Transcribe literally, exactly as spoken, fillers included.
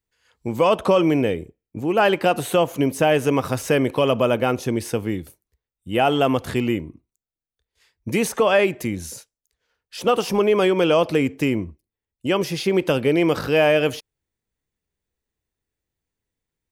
ובעוד כל מיני. ואולי לקראת הסוף נמצא איזה מחסה מכל הבלגן שמסביב. יאללה, מתחילים. דיסקו שמונים. שנות ה-שמונים היו מלאות לעיתים. יום שישי מתארגנים אחרי הערב